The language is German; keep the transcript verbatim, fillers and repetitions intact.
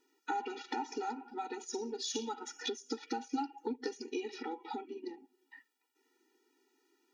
Adolf Dassler war der Sohn des Schuhmachers Christoph Dassler und dessen Ehefrau Pauline.